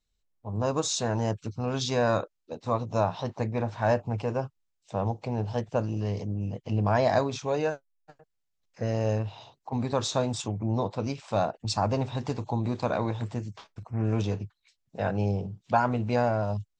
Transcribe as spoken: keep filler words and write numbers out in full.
والله بص، يعني التكنولوجيا بقت واخدة حتة كبيرة في حياتنا كده. فممكن الحتة اللي, اللي اللي معايا قوي شوية آه، كمبيوتر ساينس، وبالنقطة دي فمساعداني في حتة الكمبيوتر قوي، حتة التكنولوجيا دي. يعني بعمل بيها